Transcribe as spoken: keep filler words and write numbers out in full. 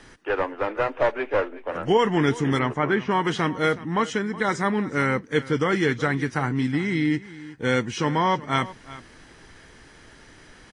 گرامی‌زنده‌ام تبریک عرض می‌کنم. قربونتون برم، فدای شما بشم. ما شنیدیم که از همون ابتدای جنگ تحمیلی شما